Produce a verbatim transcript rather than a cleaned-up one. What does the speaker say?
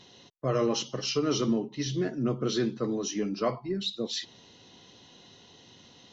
Però les persones amb autisme no presenten lesions òbvies del sistema nerviós.